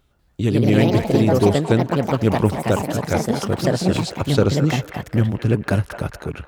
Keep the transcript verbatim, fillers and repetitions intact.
ییٚلہِ میٲنۍ بہتریٖن دوستن مےٚ برونٛہہ کرٕژ کتھ سٕنز اپسرس نِش مےٚ متعلق غلط کتھ کٔر۔